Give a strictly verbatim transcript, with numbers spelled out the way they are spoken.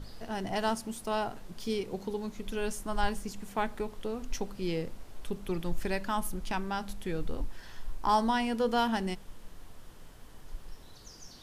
Hani Erasmus'taki okulumun kültür arasında neredeyse hiçbir fark yoktu. Çok iyi tutturdum. Frekans mükemmel tutuyordu. Almanya'da da hani